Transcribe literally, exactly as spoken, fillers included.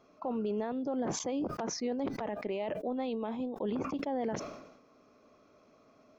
combinando las seis pasiones para crear una imagen holística de la salud.